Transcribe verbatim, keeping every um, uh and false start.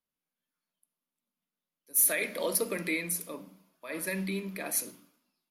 The site also contains a Byzantine castle.